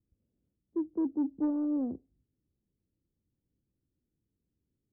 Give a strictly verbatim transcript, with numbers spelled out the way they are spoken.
Ты что, тупая?